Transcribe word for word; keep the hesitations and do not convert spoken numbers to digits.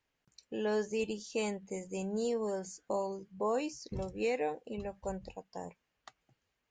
Los dirigentes de Newell's Old Boys lo vieron y lo contrataron.